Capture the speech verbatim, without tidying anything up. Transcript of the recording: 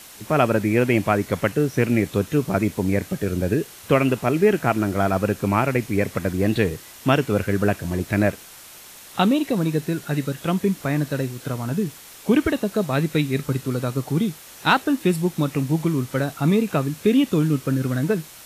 பல அவரது இருதயம் பாதிக்கப்பட்டு சிறுநீர் தொற்று பாதிப்பும் ஏற்பட்டிருந்தது. தொடர்ந்து பல்வேறு காரணங்களால் அவருக்கு மாரடைப்பு ஏற்பட்டது என்று மருத்துவர்கள் விளக்கம் அளித்தனர். அமெரிக்க வணிகத்தில் அதிபர் டிரம்பின் பயண தடை உத்தரவானது குறிப்பிடத்தக்க பாதிப்பை ஏற்படுத்தியுள்ளதாக கூறி ஆப்பிள், ஃபேஸ்புக் மற்றும் கூகுள் உட்பட அமெரிக்காவில் பெரிய தொழில்நுட்ப நிறுவனங்கள்